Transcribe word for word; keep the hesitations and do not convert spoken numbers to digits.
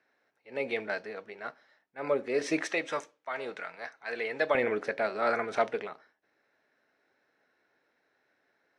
என்ன கேம்டா அது அப்படின்னா, நம்மளுக்கு சிக்ஸ் டைப்ஸ் ஆஃப் பானி ஊற்றுறாங்க. அதில் எந்த பானி நம்மளுக்கு செட் ஆகுதோ அதை நம்ம சாப்பிட்டுக்கலாம்.